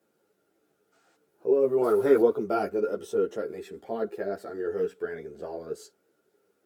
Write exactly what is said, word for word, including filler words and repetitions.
Hello, everyone. Hey, welcome back to another episode of Triton Nation Podcast. I'm your host, Brandon Gonzalez.